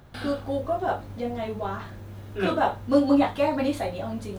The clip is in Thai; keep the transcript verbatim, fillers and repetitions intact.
คือกูก็แบบยังไงวะคือแบบมึงมึงอยากแก้ไม่นิสัยนี้เอาจริง